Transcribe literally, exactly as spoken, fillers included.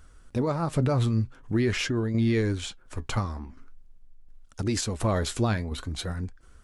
There were half a dozen reassuring years for Tom, at least so far as flying was concerned.